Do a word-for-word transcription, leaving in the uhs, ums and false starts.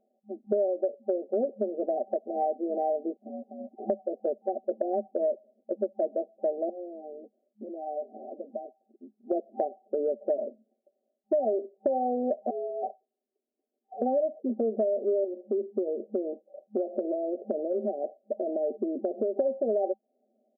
there, there's great things about technology and all of these things, aspects of practical aspects. It's just like just to learn, you know, uh, the best, what's best for your kids. So, so uh, a lot of people don't really appreciate who, what the long-term impacts might be, but there's also a lot of